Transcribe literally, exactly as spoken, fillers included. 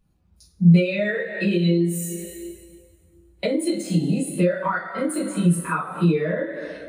there is entities, there are entities out here